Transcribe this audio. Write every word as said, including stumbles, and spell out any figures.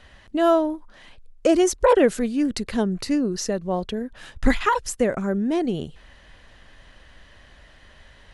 "No, it is better for you to come too," said Walter. "Perhaps there are many."